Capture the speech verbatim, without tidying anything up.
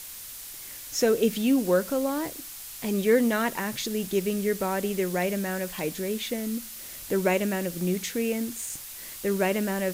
So if you work a lot and you're not actually giving your body the right amount of hydration, the right amount of nutrients, the right amount of